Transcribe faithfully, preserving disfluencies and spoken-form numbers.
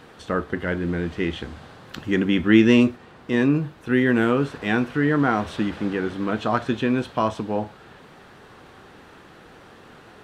start the guided meditation. You're going to be breathing in through your nose and through your mouth so you can get as much oxygen as possible